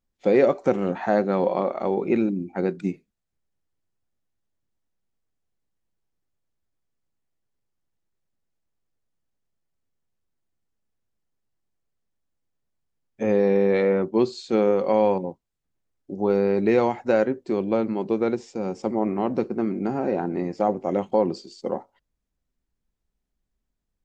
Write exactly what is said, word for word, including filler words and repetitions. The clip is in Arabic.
فايه اكتر حاجة او, أو ايه الحاجات دي؟ آه بص اه آه، وليا واحدة قريبتي والله الموضوع ده لسه سامعه النهاردة كده منها، يعني صعبت عليها خالص الصراحة.